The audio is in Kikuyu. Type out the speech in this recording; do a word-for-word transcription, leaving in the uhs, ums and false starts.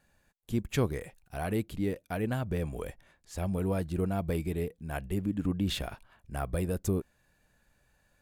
Kipchoge ararĩkirie arĩ namba ĩmwe, Samuel Wanjiru namba igĩrĩ na David Rudisha namba ithatũ.